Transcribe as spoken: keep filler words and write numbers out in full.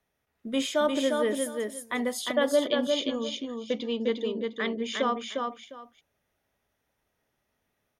Bishop resists, and a struggle ensues between the two, and Bishop